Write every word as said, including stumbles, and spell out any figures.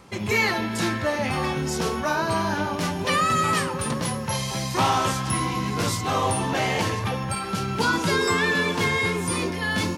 Begin to dance around. Frosty the Snowman